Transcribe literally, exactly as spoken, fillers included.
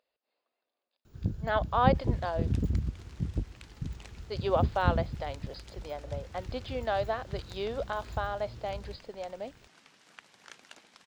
Now, I didn't know that you are far less dangerous to the enemy. And did you know that? That you are far less dangerous to the enemy?